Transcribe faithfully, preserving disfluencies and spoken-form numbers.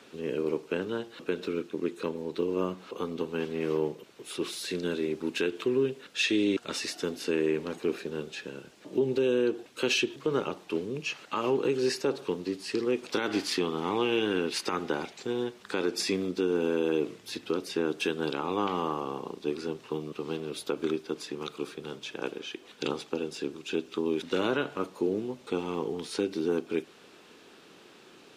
europene pentru Republica Moldova în domeniul susținerii bugetului și asistenței macrofinanciare, unde, ca și până atunci, au existat condițiile tradiționale, standarde, care țin de situația generală, de exemplu în domeniul stabilității macrofinanciare și transparenței bugetului, dar acum, ca un set de pre-